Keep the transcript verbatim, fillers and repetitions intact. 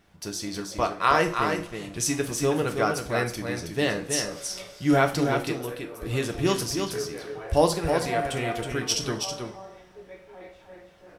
to Caesar, but I think, I think to see the fulfillment of God's plan through these events, events, you have to, you have look, to look at his appeal to Caesar. Paul's going to have the opportunity to preach to the